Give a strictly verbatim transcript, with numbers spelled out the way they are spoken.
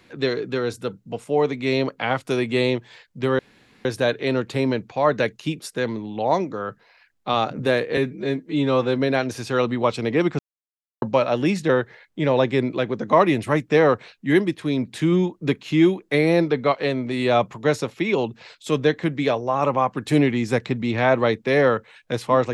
There, there is the before the game, after the game. There is that entertainment part that keeps them longer. Uh, that it, it, you know, they may not necessarily be watching the game because, but at least they're, you know, like in like with the Guardians, right there, you're in between two the queue and the and the uh, progressive field, so there could be a lot of opportunities that could be had right there as far as like.